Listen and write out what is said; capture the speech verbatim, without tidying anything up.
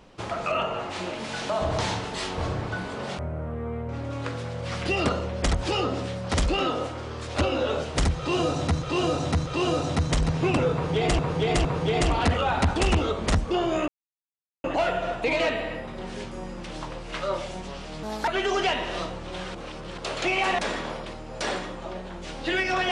Tinggalin! Apa itu hujan? Tinggalin! Sini kamu